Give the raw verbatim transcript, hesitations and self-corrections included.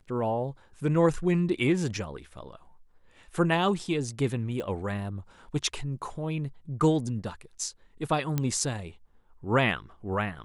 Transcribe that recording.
After all, the North Wind is a jolly fellow. For now he has given me a ram which can coin golden ducats, if I only say, 'Ram, ram.'"